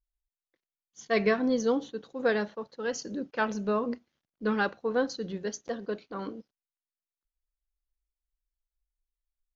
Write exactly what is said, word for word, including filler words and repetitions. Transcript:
Sa garnison se trouve à la forteresse de Karlsborg, dans la province du Västergötland.